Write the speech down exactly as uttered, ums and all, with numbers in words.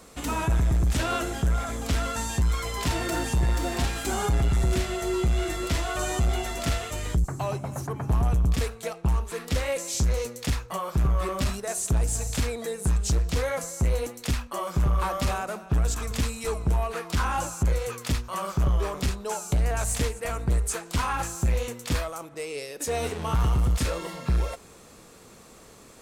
Are you from Harlem? Make your arms and legs shake. Uh-huh. Give me that slice of cream, is it your birthday? Uh-huh. I got a brush, give me a wallet, I'll fit. Uh-huh. Don't need no air, I stay down there till I fit. Girl, I'm dead. Tell your mom, tell them what.